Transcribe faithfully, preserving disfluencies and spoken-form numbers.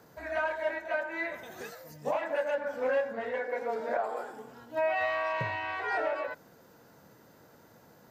सुरेश भैया के आवाज